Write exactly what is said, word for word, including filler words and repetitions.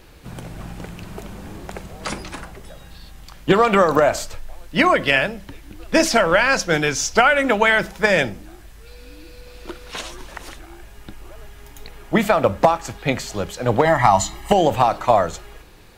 You're under arrest. You again? This harassment is starting to wear thin. We found a box of pink slips in a warehouse full of hot cars.